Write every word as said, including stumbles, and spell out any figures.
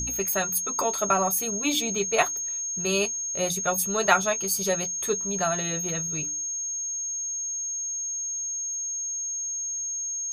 Fait que c'est un petit peu contrebalancé. Oui, j'ai eu des pertes, mais euh, j'ai perdu moins d'argent que si j'avais tout mis dans le V F V.